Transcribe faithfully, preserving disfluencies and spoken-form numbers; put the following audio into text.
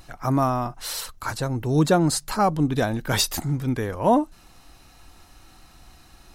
아마 가장 노장 스타분들이 아닐까 싶은 분인데요.